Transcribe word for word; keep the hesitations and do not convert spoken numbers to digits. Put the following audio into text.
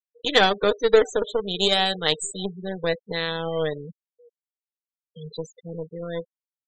you know, go through their social media and, like, see who they're with now and, and just kind of be like,